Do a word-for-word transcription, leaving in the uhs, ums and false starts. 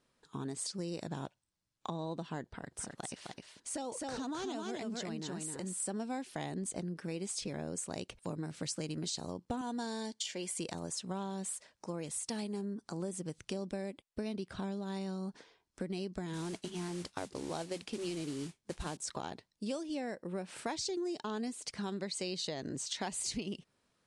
honestly about all the hard parts, parts of life. Of life. So, so come on come over, on and, over join and join us. us. And some of our friends and greatest heroes like former First Lady Michelle Obama, Tracy Ellis Ross, Gloria Steinem, Elizabeth Gilbert, Brandi Carlile, Brene Brown, and our beloved community, the Pod Squad. You'll hear refreshingly honest conversations. Trust me.